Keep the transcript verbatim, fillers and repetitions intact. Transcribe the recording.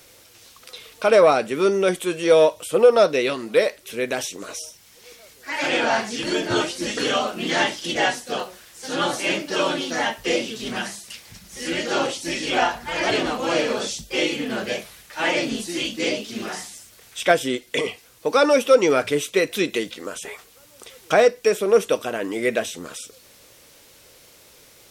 彼は自分の羊をその名で呼んで連れ出します。彼は自分の羊を皆引き出すと、その先頭に立って行きます。すると羊は彼の声を知っているので、彼について行きます。しかし他の人には決してついていきません。かえってその人から逃げ出します。